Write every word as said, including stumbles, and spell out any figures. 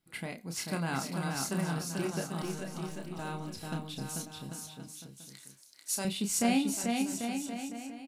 track was still out when I was sitting on a desert, Darwin's finches. So she sang, she sang, sang, sang.